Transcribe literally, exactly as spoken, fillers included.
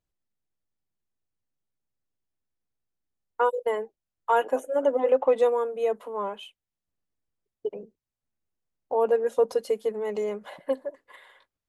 Aynen. Arkasında da böyle kocaman bir yapı var. Orada bir foto çekilmeliyim.